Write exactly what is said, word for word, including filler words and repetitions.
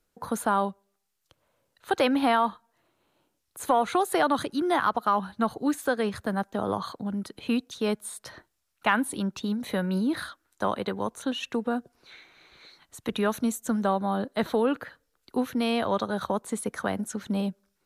Kokosau. Von dem her zwar schon sehr nach innen, aber auch nach aussen richten natürlich. Und heute jetzt ganz intim für mich, hier in der Wurzelstube, das Bedürfnis, um da mal eine Folge aufzunehmen oder eine kurze Sequenz aufzunehmen,